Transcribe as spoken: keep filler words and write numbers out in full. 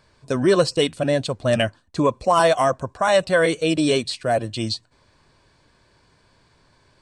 the Real Estate Financial Planner, to apply our proprietary eighty-eight strategies